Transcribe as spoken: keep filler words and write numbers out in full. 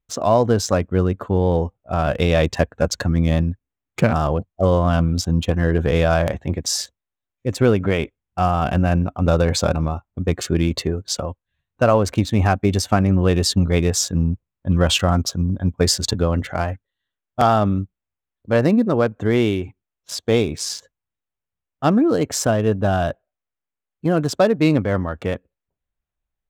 So all this like really cool uh, A I tech that's coming in Okay. uh, with L L Ms and generative A I. I think it's it's really great. Uh, and then on the other side, I'm a, a big foodie too, so that always keeps me happy, just finding the latest and greatest in, in restaurants and, and places to go and try. Um, but I think in the Web three space, I'm really excited that, you know, despite it being a bear market,